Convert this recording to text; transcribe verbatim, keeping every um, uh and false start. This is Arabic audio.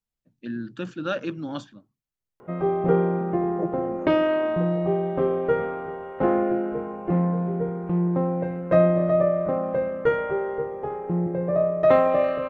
الطفل ده ابنه اصلا.